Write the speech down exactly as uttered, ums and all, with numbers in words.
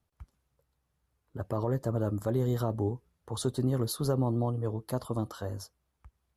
La parole est à Madame Valérie Rabault, pour soutenir le sous-amendement numéro quatre-vingt-treize.